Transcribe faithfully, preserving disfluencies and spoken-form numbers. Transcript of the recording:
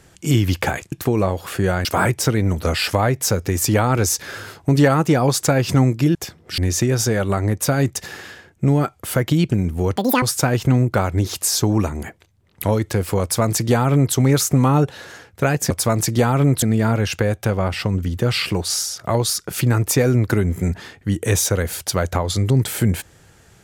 Ewigkeit, wohl auch für eine Schweizerin oder Schweizer des Jahres. Und ja, die Auszeichnung gilt schon eine sehr, sehr lange Zeit. Nur vergeben wurde die Auszeichnung gar nicht so lange. Heute, vor zwanzig Jahren, zum ersten Mal, dreizehn, zwanzig Jahren, Jahre später war schon wieder Schluss. Aus finanziellen Gründen, wie S R F zweitausendfünf.